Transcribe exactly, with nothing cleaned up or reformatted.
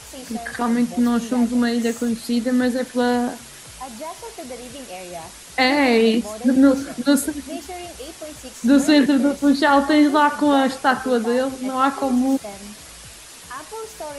Porque realmente nós somos uma ilha conhecida, mas é pela... Adjacent to the living area. É isso. No, no, no centro do Funchal tens lá com a estátua dele, não há como...